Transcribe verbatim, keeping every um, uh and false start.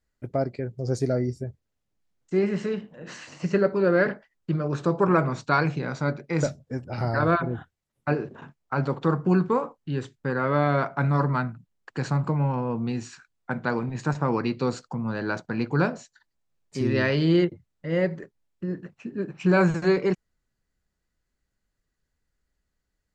de Parker, no sé si la viste. Sí, sí, sí, sí se la pude ver y me gustó por la nostalgia, o sea, es, Ta- es- Ajá, esperaba al, al Doctor Pulpo y esperaba a Norman, que son como mis antagonistas favoritos como de las películas, y de sí, ahí eh, las de